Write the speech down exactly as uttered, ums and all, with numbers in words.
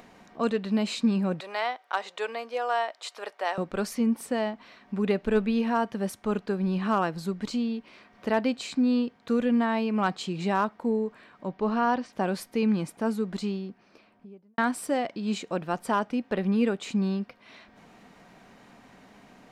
Od dnešního dne až do neděle čtvrtého prosince bude probíhat ve sportovní hale v Zubří tradiční turnaj mladších žáků o pohár starosty města Zubří. Jedná se již o dvacátý první ročník.